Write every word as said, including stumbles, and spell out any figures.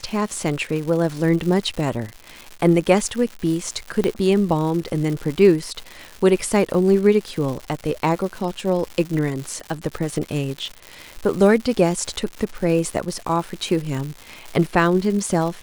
half-century will have learned much better, and the Guestwick beast, could it be embalmed and then produced, would excite only ridicule at the agricultural ignorance of the present age. But Lord de Guest took the praise that was offered to him, and found himself